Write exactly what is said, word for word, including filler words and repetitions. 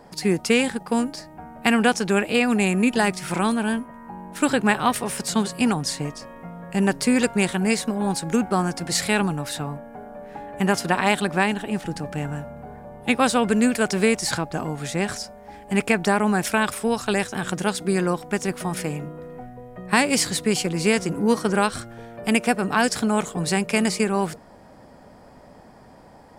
cultuur tegenkomt en omdat het door eeuwen heen niet lijkt te veranderen, vroeg ik mij af of het soms in ons zit. Een natuurlijk mechanisme om onze bloedbanden te beschermen of zo. En dat we daar eigenlijk weinig invloed op hebben. Ik was wel benieuwd wat de wetenschap daarover zegt en ik heb daarom mijn vraag voorgelegd aan gedragsbioloog Patrick van Veen. Hij is gespecialiseerd in oergedrag en ik heb hem uitgenodigd om zijn kennis hierover